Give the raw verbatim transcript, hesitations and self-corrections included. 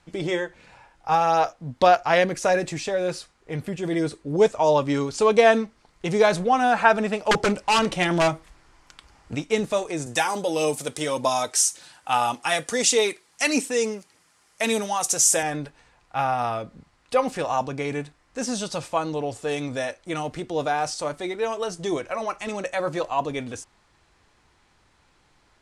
be here. Uh, but I am excited to share this in future videos with all of you. So again, if you guys want to have anything opened on camera, the info is down below for the P O box. Um, I appreciate anything anyone wants to send. Uh, don't feel obligated. This is just a fun little thing that, you know, people have asked, so I figured, you know what, let's do it. I don't want anyone to ever feel obligated to